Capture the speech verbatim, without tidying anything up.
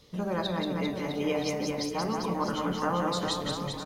Dentro de las penitencias ya estamos como resultado de esos estudios.